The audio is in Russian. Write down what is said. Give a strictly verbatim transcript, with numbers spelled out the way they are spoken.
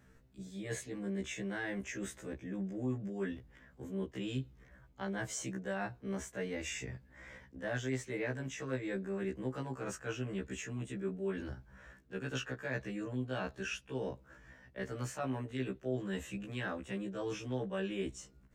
Если мы начинаем чувствовать любую боль внутри, она всегда настоящая. Даже если рядом человек говорит: ну-ка, ну-ка, расскажи мне, почему тебе больно. Так это ж какая-то ерунда, ты что? Это на самом деле полная фигня, у тебя не должно болеть.